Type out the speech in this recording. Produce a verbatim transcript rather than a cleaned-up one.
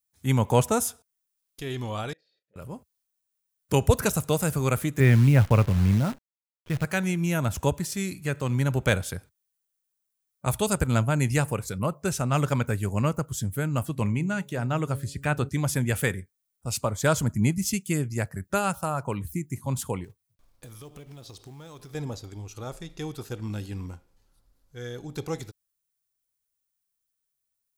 Είμαι ο Κώστας. Και είμαι ο Άρης. Μπράβο. Το podcast αυτό θα ηχογραφείται μία φορά τον μήνα και θα κάνει μία ανασκόπηση για τον μήνα που πέρασε. Αυτό θα περιλαμβάνει διάφορες ενότητες ανάλογα με τα γεγονότα που συμβαίνουν αυτόν τον μήνα και ανάλογα φυσικά το τι μας ενδιαφέρει. Θα σας παρουσιάσουμε την είδηση και διακριτά θα ακολουθεί τυχόν σχόλιο. Εδώ πρέπει να σας πούμε ότι δεν είμαστε δημοσιογράφοι και ούτε θέλουμε να γίνουμε. Ε, ούτε πρόκειται